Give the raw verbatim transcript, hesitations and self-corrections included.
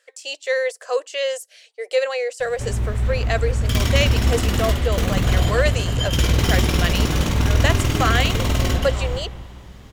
Teachers, coaches, you're giving away your services for free every single day because you don't feel like you're worthy of charging money. That's fine, but you need